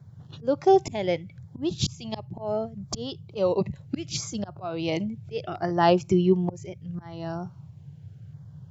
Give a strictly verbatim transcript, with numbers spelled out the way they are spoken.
Local talent. Which Singapore dead oh, which Singaporean dead or alive do you most admire?